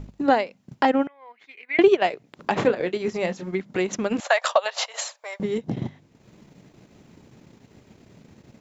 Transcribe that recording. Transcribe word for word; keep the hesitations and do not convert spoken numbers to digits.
Like I don't know, he really like I feel like really using it as a replacement psychologist maybe